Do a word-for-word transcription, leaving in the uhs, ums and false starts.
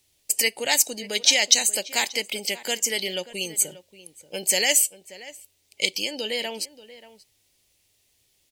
Strecurați cu dibăcie această carte printre cărțile din locuință. Înțeles? Etienne Dolet era un